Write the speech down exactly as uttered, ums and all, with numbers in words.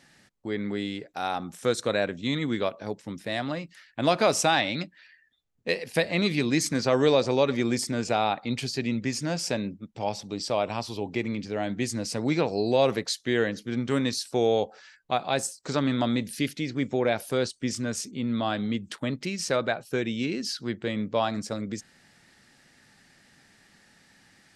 when we um, first got out of uni, we got help from family. And like I was saying, for any of your listeners, I realize a lot of your listeners are interested in business and possibly side hustles or getting into their own business. So we got a lot of experience. We've been doing this for, I, because I'm in my mid fifties, we bought our first business in my mid twenties. So about thirty years, we've been buying and selling business.